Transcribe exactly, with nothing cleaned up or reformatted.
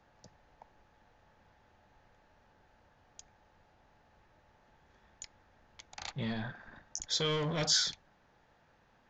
Yeah, so that's